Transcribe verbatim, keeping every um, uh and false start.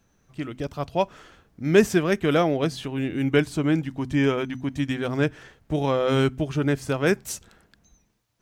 qui est le quatre à trois. Mais c'est vrai que là, on reste sur une, une belle semaine du côté, euh, du côté des Vernets pour, euh, pour Genève Servette.